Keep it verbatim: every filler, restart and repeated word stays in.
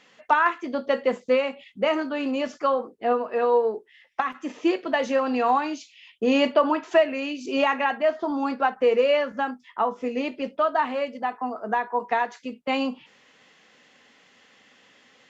parte do T T C, desde o início que eu, eu, eu participo das reuniões e estou muito feliz e agradeço muito a Tereza, ao Felipe e toda a rede da, da CONCAT que tem